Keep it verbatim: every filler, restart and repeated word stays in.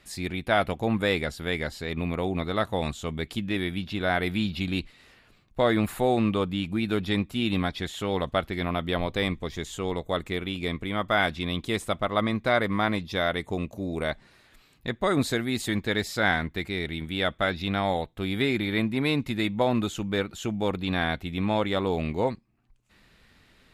irritato con Vegas, Vegas è il numero uno della Consob, chi deve vigilare vigili. Poi un fondo di Guido Gentili, ma c'è solo, a parte che non abbiamo tempo, c'è solo qualche riga in prima pagina, inchiesta parlamentare, maneggiare con cura. E poi un servizio interessante che rinvia a pagina otto, i veri rendimenti dei bond suber- subordinati di Moria Longo.